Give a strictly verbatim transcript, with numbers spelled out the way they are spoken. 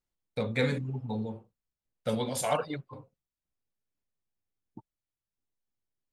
طب جامد موت والله. طب والاسعار ايه؟